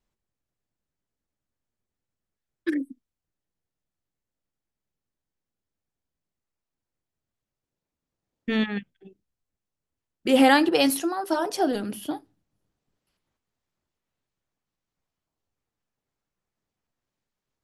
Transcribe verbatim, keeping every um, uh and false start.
Hmm. Bir herhangi bir enstrüman falan çalıyor musun?